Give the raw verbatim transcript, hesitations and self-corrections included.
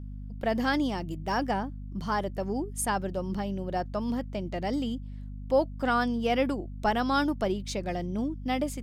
ಪ್ರಧಾನಿಯಾಗಿದ್ದಾಗ, ಭಾರತವು ಸಾವಿರದ ಒಂಬೈನೂರ ತೊಂಬತ್ತೆಂಟರಲ್ಲಿ ಪೋಖ್ರಾನ್ ಎರಡು ಪರಮಾಣು ಪರೀಕ್ಷೆಗಳನ್ನು ನಡೆಸಿತು.